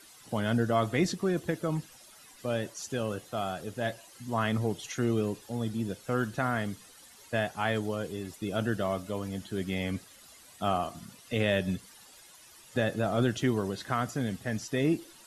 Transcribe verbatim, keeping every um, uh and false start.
point underdog, basically a pick 'em. But still, if uh, if that line holds true, it'll only be the third time that Iowa is the underdog going into a game. Um, and that the other two were Wisconsin and Penn State.